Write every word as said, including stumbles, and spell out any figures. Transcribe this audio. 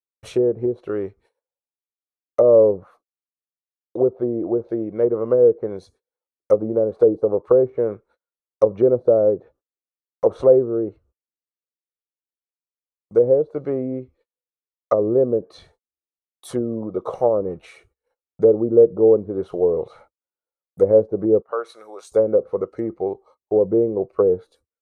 shared history of with the with the Native Americans of the United States, of oppression, of genocide, of slavery. There has to be a limit to the carnage that we let go into this world. There has to be a person who will stand up for the people who are being oppressed,